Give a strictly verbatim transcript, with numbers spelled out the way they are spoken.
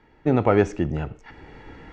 И на повестке дня.